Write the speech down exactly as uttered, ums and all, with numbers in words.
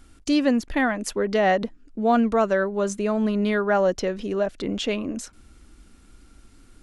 Stephen's parents were dead. One brother was the only near relative he left in chains.